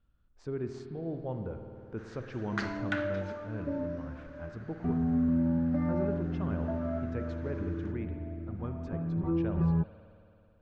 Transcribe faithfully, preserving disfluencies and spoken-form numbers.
So it is small wonder that such a one becomes known early in life as a bookworm. As a little child, he takes readily to reading and won't take to much else.